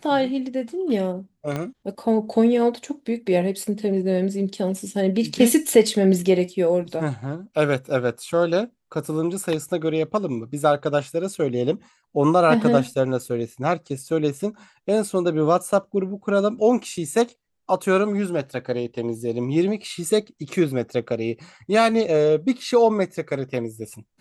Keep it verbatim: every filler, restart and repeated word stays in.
sahili dedin ya. Aha. Ve Ko- Konyaaltı çok büyük bir yer. Hepsini temizlememiz imkansız. Hani bir kesit Biz seçmemiz gerekiyor Hı orada. hı. Evet, evet. Şöyle katılımcı sayısına göre yapalım mı? Biz arkadaşlara söyleyelim. Onlar Hı hı. arkadaşlarına söylesin. Herkes söylesin. En sonunda bir WhatsApp grubu kuralım. on kişiysek atıyorum yüz metrekareyi temizleyelim. yirmi kişiysek iki yüz metrekareyi. Yani e, bir kişi on metrekare temizlesin.